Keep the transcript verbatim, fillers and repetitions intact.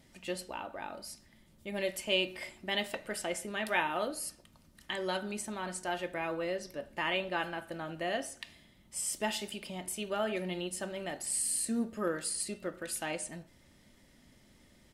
just wow brows. You're going to take Benefit Precisely My Brows. I love me some Anastasia Brow Wiz, but that ain't got nothing on this. Especially if you can't see well, you're going to need something that's super, super precise. And